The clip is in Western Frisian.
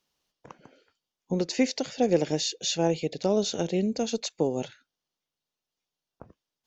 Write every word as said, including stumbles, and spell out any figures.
Hûndertfyftich frijwilligers soargje dat alles rint as it spoar.